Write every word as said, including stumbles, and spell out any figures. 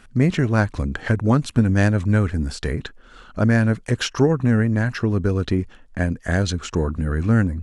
Major Lackland had once been a man of note in the state, a man of extraordinary natural ability and as extraordinary learning.